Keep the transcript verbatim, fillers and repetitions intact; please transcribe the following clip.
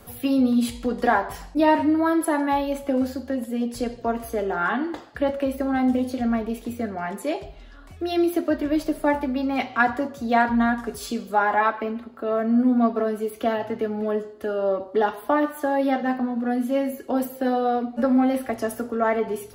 finish pudrat. Iar nuanța mea este o sută zece porțelan. Cred că este una dintre cele mai deschise nuanțe. Mie mi se potrivește foarte bine atât iarna cât și vara, pentru că nu mă bronzez chiar atât de mult la față, iar dacă mă bronzez o să domolesc această culoare deschisă.